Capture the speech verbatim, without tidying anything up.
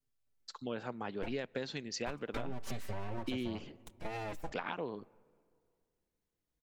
Es como esa mayoría de peso inicial, ¿verdad? Y claro,